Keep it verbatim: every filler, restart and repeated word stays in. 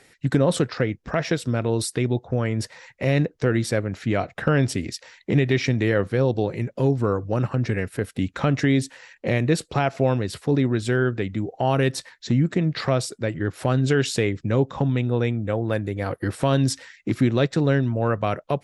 You can also trade precious metals, stablecoins, and thirty-seven fiat currencies. In addition, they are available in over one hundred fifty countries, and this platform is fully reserved. They do audits, so you can trust that your funds are safe, no commingling, no lending out your funds. If you'd like to learn more about Upwork,